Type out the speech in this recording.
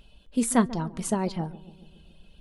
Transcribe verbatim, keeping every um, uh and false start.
He sat down beside her.